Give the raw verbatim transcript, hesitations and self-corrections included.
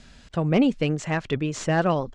So many things have to be settled.